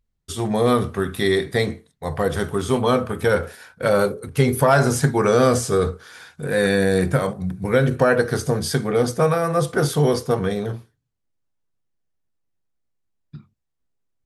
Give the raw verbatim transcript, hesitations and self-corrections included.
humanos, porque tem uma parte de recursos humanos, porque ah, quem faz a segurança, é, então, grande parte da questão de segurança está nas pessoas também, né?